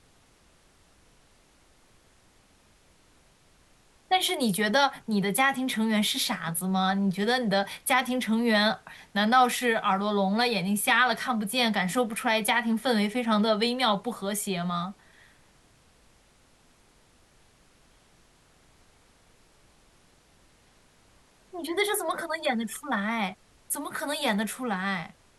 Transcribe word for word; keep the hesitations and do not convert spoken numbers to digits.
但是你觉得你的家庭成员是傻子吗？你觉得你的家庭成员难道是耳朵聋了、眼睛瞎了、看不见、感受不出来家庭氛围非常的微妙不和谐吗？你觉得这怎么可能演得出来？怎么可能演得出来？